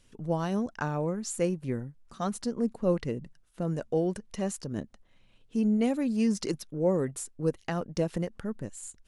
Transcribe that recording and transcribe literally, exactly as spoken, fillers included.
While our Savior constantly quoted from the Old Testament, he never used its words without definite purpose.